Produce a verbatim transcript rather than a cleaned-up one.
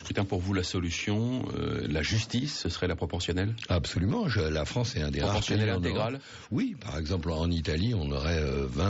Scrutin pour vous la solution, euh, la justice, ce serait la proportionnelle? Absolument, je, la France est un des rares pays. Proportionnelle intégrale? Oui, par exemple en Italie, on aurait euh, vingt